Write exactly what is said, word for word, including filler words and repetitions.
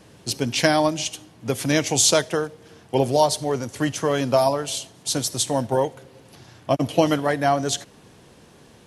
has been challenged. The financial sector will have lost more than three trillion dollars since the storm broke. Unemployment right now in this country